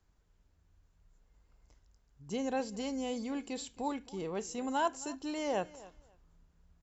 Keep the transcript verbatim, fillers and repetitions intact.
день рождения юльки шпульки восемнадцать лет